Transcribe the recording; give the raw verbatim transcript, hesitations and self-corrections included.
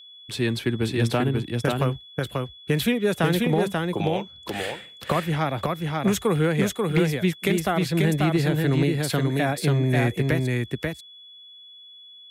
til Jens Philip Jastani. Lad os prøve. Lad os prøve. Jens Philip Jastani, godmorgen. Godmorgen. Godmorgen. Godt, vi har dig. Godt, vi har dig. Nu skal du høre her. Nu skal du høre her. Vi genstarter simpelthen lige det her fænomen, som er en debat.